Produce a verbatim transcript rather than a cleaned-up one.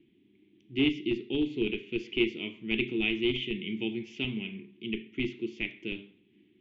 This is also the first case of radicalization involving someone in the preschool sector.